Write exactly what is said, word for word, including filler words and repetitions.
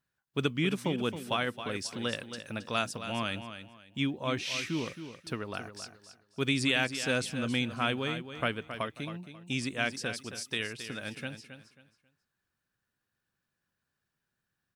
With a beautiful wood fireplace lit and a glass of wine, you are sure to relax. With easy access from the main highway, private parking, easy access with stairs to the entrance,